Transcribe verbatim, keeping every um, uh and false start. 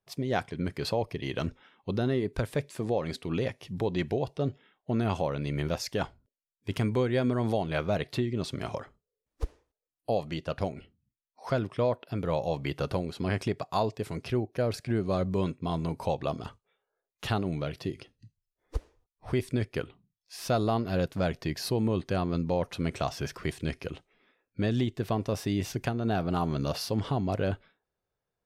som är jäkligt mycket saker i den. Och den är i perfekt förvaringsstorlek, både i båten och när jag har den i min väska. Vi kan börja med de vanliga verktygen som jag har. Avbitartång. Självklart en bra avbitartång som man kan klippa allt ifrån krokar, skruvar, buntband och kablar med. Kanonverktyg. Skiftnyckel. Sällan är ett verktyg så multianvändbart som en klassisk skiftnyckel. Med lite fantasi så kan den även användas som hammare,